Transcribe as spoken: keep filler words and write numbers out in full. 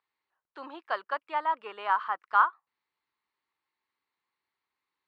तुम्ही कलकत्त्याला गेले आहात का?